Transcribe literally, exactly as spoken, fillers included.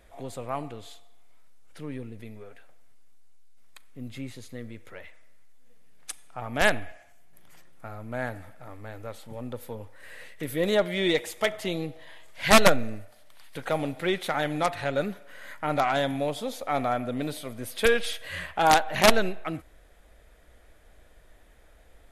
goes around us through your living word. In Jesus' name we pray. Amen. Amen. Amen. That's wonderful. If any of you expecting Helen to come and preach, I am not Helen, and I am Moses, and I am the minister of this church. Uh, Helen